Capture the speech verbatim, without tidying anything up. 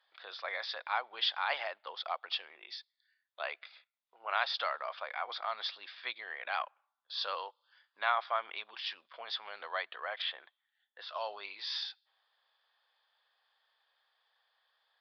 Because, like I said, I wish I had those opportunities. Like, when I started off, like, I was honestly figuring it out. So, now if I'm able to point someone in the right direction, it's always